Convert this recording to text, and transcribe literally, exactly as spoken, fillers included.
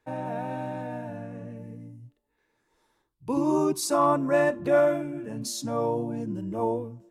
Boots on red dirt and snow in the north,